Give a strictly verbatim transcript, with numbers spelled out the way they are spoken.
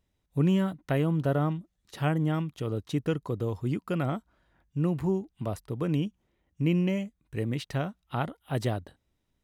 ᱩᱱᱤᱭᱟᱜ ᱛᱟᱭᱚᱢ ᱫᱟᱨᱟᱢ ᱪᱷᱟᱹᱲᱧᱟᱢ ᱪᱚᱞᱚᱛ ᱪᱤᱛᱟᱹᱨ ᱠᱚᱫᱚ ᱦᱩᱭᱩᱜ ᱠᱟᱱᱟ ᱱᱩᱵᱷᱩ ᱵᱟᱥᱛᱚᱵᱟᱱᱤ, ᱱᱤᱱᱱᱮ ᱯᱨᱮᱢᱤᱥᱴᱷᱟ ᱟᱨ ᱟᱡᱟᱫᱽ ᱾